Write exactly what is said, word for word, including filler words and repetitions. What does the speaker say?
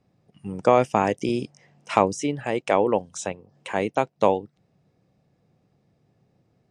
唔該快啲，頭先喺九龍城啟德道